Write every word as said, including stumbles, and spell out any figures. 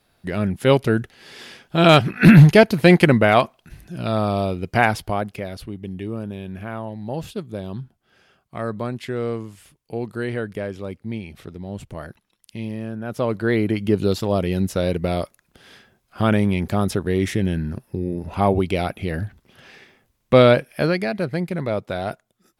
unfiltered. Uh, got to thinking about uh, the past podcasts we've been doing and how most of them are a bunch of old gray-haired guys like me for the most part. And that's all great. It gives us a lot of insight about hunting and conservation and how we got here. But as I got to thinking about that,